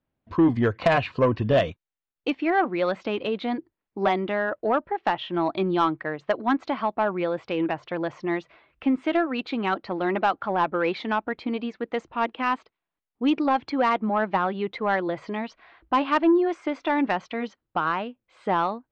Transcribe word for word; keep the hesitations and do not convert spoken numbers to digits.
Improve your cash flow today. If you're a real estate agent, lender, or professional in Yonkers that wants to help our real estate investor listeners, consider reaching out to learn about collaboration opportunities with this podcast. We'd love to add more value to our listeners by having you assist our investors buy, sell,